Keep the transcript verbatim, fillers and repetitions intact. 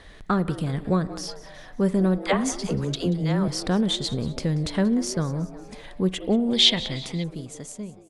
I began at once, with an audacity which even now astonishes me, to intone the song which all the shepherds in Ibiza sing.